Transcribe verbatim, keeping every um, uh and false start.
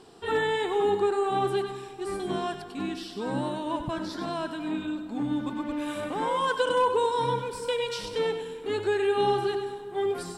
Угрозы и сладкий шепот жадных губ, о другом все мечты и грезы.